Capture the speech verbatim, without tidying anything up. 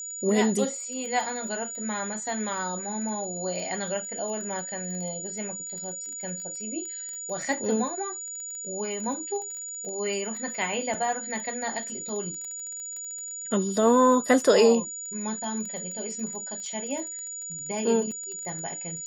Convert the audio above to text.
لا وهندي. بصي، لا انا جربت مع مثلا مع ماما، وانا جربت الاول ما كان جوزي ما كنت خطي... كان خطيبي، واخدت مم. ماما ومامته، ورحنا كعيله بقى، رحنا اكلنا اكل ايطالي. الله، كلتوا ايه؟ اه، مطعم كان ايطالي اسمه فوكاتشاريا. ده مم. جميل جدا بقى، كان